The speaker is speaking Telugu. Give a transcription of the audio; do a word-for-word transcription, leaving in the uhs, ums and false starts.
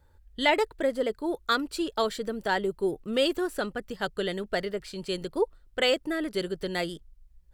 లడఖ్ ప్రజలకు అమ్చి ఔషధం తాలూకు మేధో సంపత్తి హక్కులను పరిరక్షించేందుకు ప్రయత్నాలు జరుగుతున్నాయి.